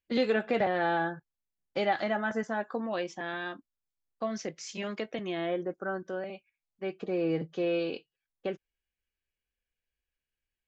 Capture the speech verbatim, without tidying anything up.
Yo creo que era, era, era más esa, como esa concepción que tenía él de pronto de, de creer que, que el